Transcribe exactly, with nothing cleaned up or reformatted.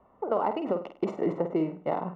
no I think it's okay it's it's the same ya